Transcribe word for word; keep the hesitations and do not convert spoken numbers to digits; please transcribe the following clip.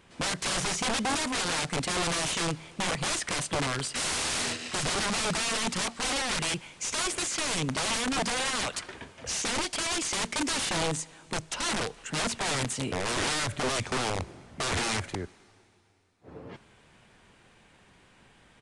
Mark tells us he would never allow contamination near his customers. His number one goal and top priority stays the same day in and day out. Sanitary safe conditions with total transparency. You have to be clean. You have to.